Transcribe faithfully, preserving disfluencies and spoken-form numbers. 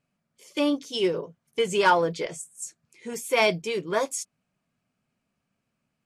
Thank you, physiologists, who said, dude, let's